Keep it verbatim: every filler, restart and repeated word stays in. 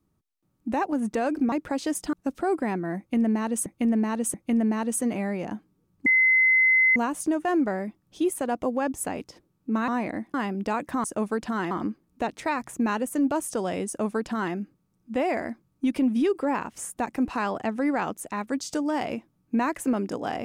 That was Doug My Precious Tom, a programmer in the Madison in the Madison in the Madison area. Last November, he set up a website, my time dot com, over time that tracks Madison bus delays over time. There, you can view graphs that compile every route's average delay, maximum delay,